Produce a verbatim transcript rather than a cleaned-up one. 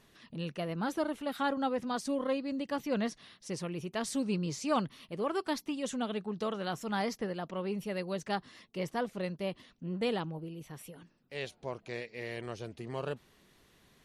en el que además de reflejar una vez más sus reivindicaciones, se solicita su dimisión. Eduardo Castillo es un agricultor de la zona este de la provincia de Huesca que está al frente de la movilización. Es porque eh, nos sentimos